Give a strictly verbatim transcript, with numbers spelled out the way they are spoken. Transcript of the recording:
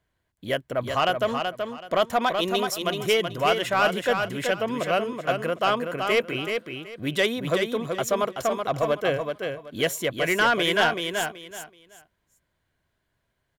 यत्र भारतं प्रथम इन्निंग्स् मध्ये द्वादशाधिकद्विशतं रन् अग्रतां कृतेपि विजयी भवितुम् असमर्थम् अभवत्, यस्य परिणामेन